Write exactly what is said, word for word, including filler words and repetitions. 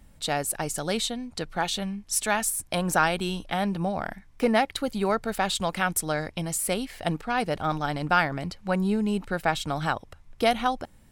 such as isolation, depression, stress, anxiety, and more. Connect with your professional counselor in a safe and private online environment when you need professional help. Get help